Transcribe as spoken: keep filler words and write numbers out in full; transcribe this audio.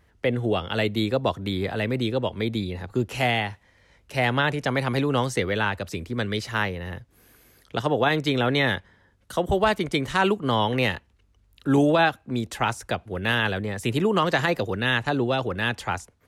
เป็นห่วงอะไรดีก็บอกดีอะไรไม่ดีก็บอกไม่ดีนะครับคือแคร์แคร์มากที่จะไม่ทำให้ลูกน้องเสียเวลากับสิ่งที่มันไม่ใช่นะฮะแล้วเขาบอกว่าจริงๆแล้วเนี่ยเขาพบว่าจริงๆถ้าลูกน้องเนี่ยรู้ว่ามี trust กับหัวหน้าแล้วเนี่ยสิ่งที่ลูกน้องจะให้กับหัวหน้าถ้ารู้ว่าหัวหน้า trust